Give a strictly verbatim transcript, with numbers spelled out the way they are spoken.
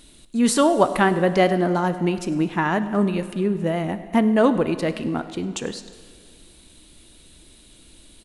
You saw what kind of a dead and alive meeting we had, only a few there, and nobody taking much interest.